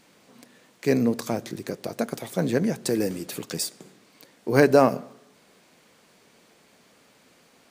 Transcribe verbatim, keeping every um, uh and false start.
كاين النطقات اللي كتعطى كتعطى لجميع التلاميذ في القسم، وهذا